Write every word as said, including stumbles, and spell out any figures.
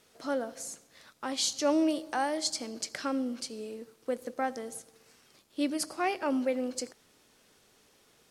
Apollos, I strongly urged him to come to you with the brothers. He was quite unwilling to